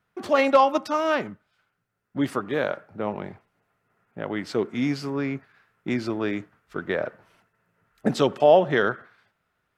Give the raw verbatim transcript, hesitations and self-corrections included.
complained all the time. We forget, don't we? Yeah, we so easily, easily forget. And so Paul here